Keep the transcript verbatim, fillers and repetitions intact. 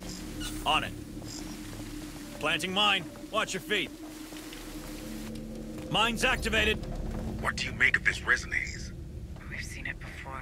On it. Planting mine. Watch your feet. Mine's activated. What do you make of this resin haze? We've seen it before.